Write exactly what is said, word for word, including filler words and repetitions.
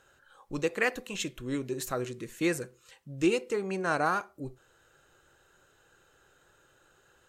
O decreto que instituiu o estado de defesa determinará o